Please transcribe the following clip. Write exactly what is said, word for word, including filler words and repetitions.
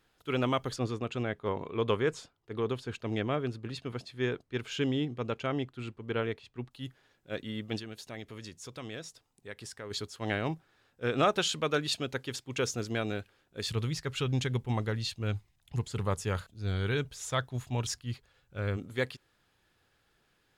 które na mapach są zaznaczone jako lodowiec. Tego lodowca już tam nie ma, więc byliśmy właściwie pierwszymi badaczami, którzy pobierali jakieś próbki i będziemy w stanie powiedzieć, co tam jest, jakie skały się odsłaniają. No a też badaliśmy takie współczesne zmiany środowiska przyrodniczego, pomagaliśmy w obserwacjach ryb, ssaków morskich, w jaki